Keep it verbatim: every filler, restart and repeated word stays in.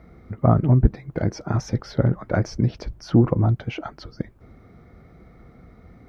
und waren unbedingt als asexuell und als nicht zu romantisch anzusehen.